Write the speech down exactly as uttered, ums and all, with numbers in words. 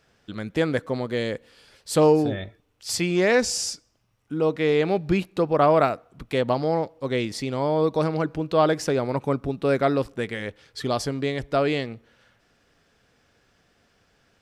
¿Me entiendes? Como que... So, sí. Si es lo que hemos visto por ahora, que vamos... Ok, si no cogemos el punto de Alexa y vámonos con el punto de Carlos de que si lo hacen bien, está bien.